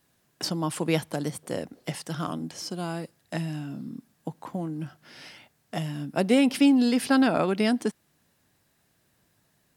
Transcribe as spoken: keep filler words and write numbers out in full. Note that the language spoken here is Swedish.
som man får veta lite efterhand. Sådär. Um, och hon... Uh, det är en kvinnlig flanör och det är inte